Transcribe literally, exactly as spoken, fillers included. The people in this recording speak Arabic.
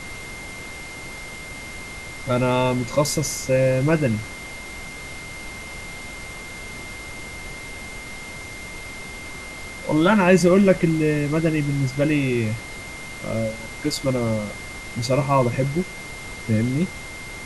انا متخصص آه، مدني. والله انا عايز اقول لك ان مدني بالنسبه لي آه، قسم انا بصراحه بحبه، فاهمني.